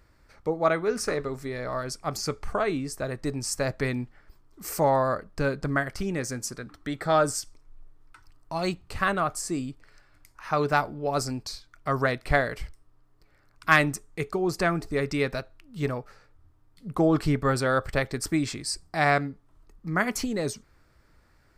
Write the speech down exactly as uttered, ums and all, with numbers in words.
But what I will say about V A R is I'm surprised that it didn't step in for the, the Martinez incident, because I cannot see how that wasn't a red card. And it goes down to the idea that, you know, goalkeepers are a protected species. Um, Martinez